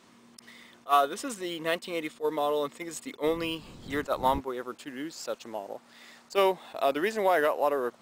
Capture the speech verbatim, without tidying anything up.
Uh, this is the nineteen eighty-four model, and I think it's the only year that Lawnmower ever produced such a model. So uh, the reason why I got a lot of